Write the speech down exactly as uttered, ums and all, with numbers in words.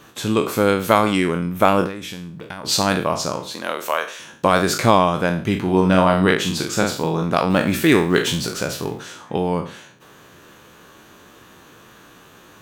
to look for value and validation outside of ourselves. You know, if I buy this car, then people will know I'm rich and successful, and that will make me feel rich and successful. Or